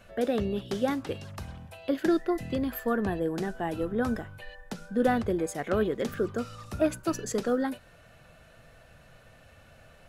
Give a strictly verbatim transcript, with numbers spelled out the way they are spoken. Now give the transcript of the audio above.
perenne gigante. El fruto tiene forma de una baya oblonga. Durante el desarrollo del fruto, estos se doblan